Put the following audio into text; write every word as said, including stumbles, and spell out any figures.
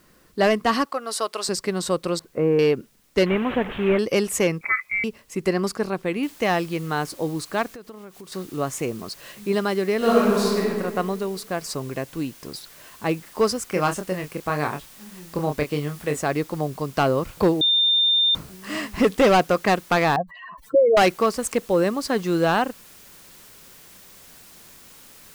La ventaja con nosotros es que nosotros eh, tenemos aquí el, el centro. Y si tenemos que referirte a alguien más o buscarte otros recursos, lo hacemos. Y la mayoría de los recursos que tratamos de buscar son gratuitos. Hay cosas que vas a tener que pagar, como pequeño empresario, como un contador, te va a tocar pagar. Pero hay cosas que podemos ayudar